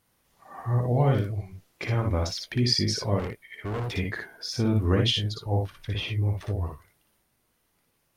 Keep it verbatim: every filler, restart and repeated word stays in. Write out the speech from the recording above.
Her oil-on-canvas pieces are erotic celebrations of the human form.